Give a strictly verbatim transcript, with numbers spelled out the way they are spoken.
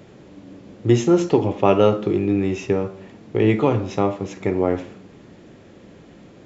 business took her father to Indonesia where he got himself a second wife